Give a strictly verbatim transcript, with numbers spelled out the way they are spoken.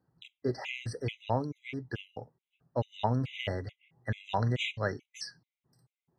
It has a elongated bill, a long head, and longish legs.